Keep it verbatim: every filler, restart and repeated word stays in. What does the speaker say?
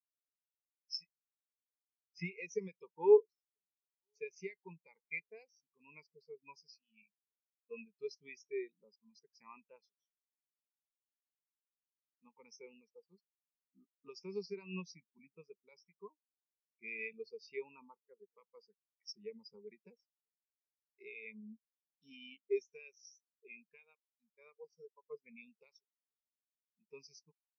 Sí, sí, ese me tocó. Se hacía con tarjetas y con unas cosas, no sé si donde tú estuviste, las conociste que se llaman tazos. ¿No conociste unos tazos? Los tazos eran unos circulitos de plástico que los hacía una marca de papas aquí que se llama Sabritas. Eh, y estas, en cada, en cada bolsa de papas venía un tazo. Entonces tú